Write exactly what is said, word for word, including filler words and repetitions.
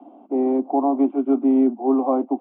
কোনো কিছু যদি ভুল হয়